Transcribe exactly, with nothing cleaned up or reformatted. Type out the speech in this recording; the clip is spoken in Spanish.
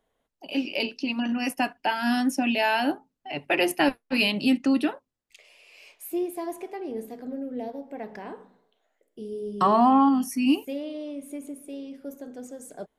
El, el clima no está tan soleado, eh, pero está bien. ¿Y el tuyo? Sí, sabes que también está como nublado por acá. Y Oh, sí. sí, sí, sí, sí, justo entonces